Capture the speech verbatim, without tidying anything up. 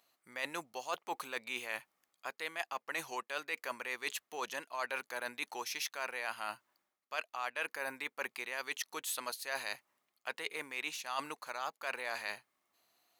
ਮੈਨੂੰ ਬਹੁਤ ਭੁੱਖ ਲੱਗੀ ਹੈ ਅਤੇ ਮੈਂ ਆਪਣੇ ਹੋਟਲ ਦੇ ਕਮਰੇ ਵਿੱਚ ਭੋਜਨ ਆਰਡਰ ਕਰਨ ਦੀ ਕੋਸ਼ਿਸ਼ ਕਰ ਰਿਹਾ ਹਾਂ, ਪਰ ਆਰਡਰ ਕਰਨ ਦੀ ਪ੍ਰਕਿਰਿਆ ਵਿੱਚ ਕੁਝ ਸਮੱਸਿਆ ਹੈ ਅਤੇ ਇਹ ਮੇਰੀ ਸ਼ਾਮ ਨੂੰ ਖਰਾਬ ਕਰ ਰਿਹਾ ਹੈ।